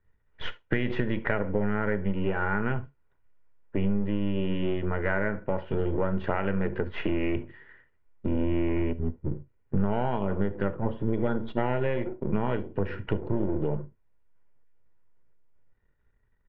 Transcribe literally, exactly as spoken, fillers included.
specie di carbonara emiliana, quindi magari al posto del guanciale metterci i... no, mettere al posto di guanciale no, il prosciutto crudo.